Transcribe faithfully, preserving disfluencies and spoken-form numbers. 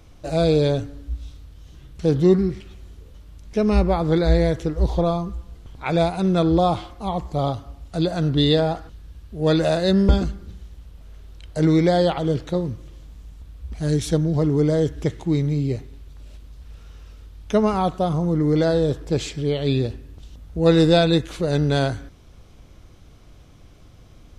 آية تدل كما بعض الآيات الأخرى على أن الله أعطى الأنبياء والأئمة الولاية على الكون، هي يسموها الولاية التكوينية، كما أعطاهم الولاية التشريعية. ولذلك فإن